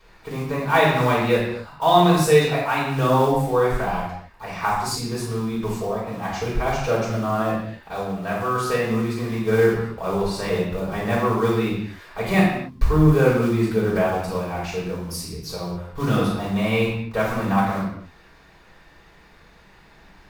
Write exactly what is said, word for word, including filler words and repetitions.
Anything? I have no idea. All I'm going to say is I, I know for a fact I have to see this movie before I can actually pass judgment on it. I will never say a movie's going to be good, or well, I will say it, but I never really, I can't prove that a movie is good or bad until I actually go and see it. So who knows? I may, definitely not going to.